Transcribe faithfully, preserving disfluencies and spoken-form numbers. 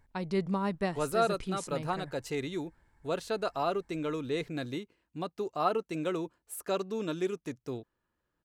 I did my best as a ವಜಾರತ್ನ ಪ್ರಧಾನ peacemaker. ಕಚೇರಿಯು ವರ್ಷದ ಆರು ತಿಂಗಳು ಲೇಹ್ನಲ್ಲಿ ಮತ್ತು ಆರು ತಿಂಗಳು ಸ್ಕರ್ದೂನಲ್ಲಿರುತ್ತಿತ್ತು.